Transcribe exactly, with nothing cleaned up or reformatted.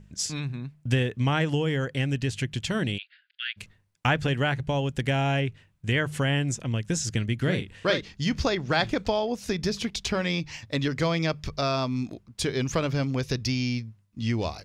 mm-hmm. the my lawyer and the district attorney, like I played racquetball with the guy. They're friends. I'm like, this is going to be great. Right. right. You play racquetball with the district attorney, and you're going up um, to in front of him with a D U I.